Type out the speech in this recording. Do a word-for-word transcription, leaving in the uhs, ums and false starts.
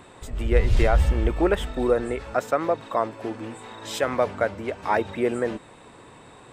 दिया इतिहास। Nicholas Pooran ने असंभव काम को भी संभव कर दिया। आईपीएल में